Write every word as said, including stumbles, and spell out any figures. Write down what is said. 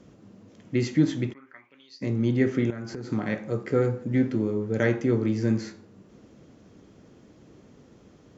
Disputes between companies and media freelancers might occur due to a variety of reasons.